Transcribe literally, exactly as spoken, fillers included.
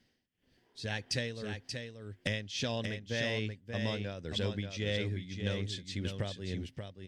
Zach Taylor, Zach Taylor, and Sean and McVay, Sean McVay, among others. Among O B J, others. who you've known since he was probably in was probably